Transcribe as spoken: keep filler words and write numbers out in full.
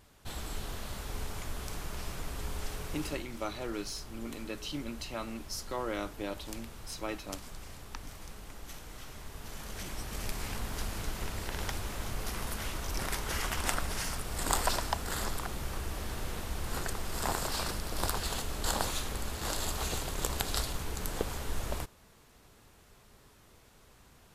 Hinter ihm war Harris nun in der teaminternen Scorer-Wertung Zweiter.